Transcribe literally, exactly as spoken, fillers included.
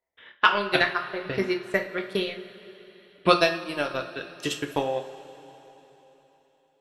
That wasn't going to happen because it sent Ricky in. But then, you know, that, that just before